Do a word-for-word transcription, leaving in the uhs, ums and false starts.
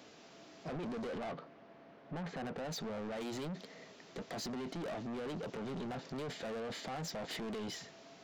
Amid the deadlock, more senators were raising the possibility of merely approving enough new federal funds for a few days.